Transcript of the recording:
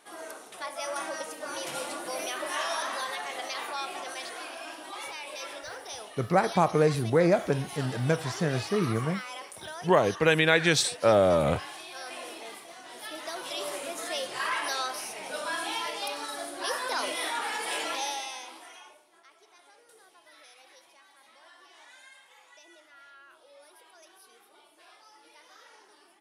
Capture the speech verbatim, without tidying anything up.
fazer o arrume-se comigo, tipo, me arrumando lá na casa da minha avó, fazer mais coisa. Sério, ele não deu. The black population is way up in, in Memphis, Tennessee, you mean? Right, but I mean, I just, uh...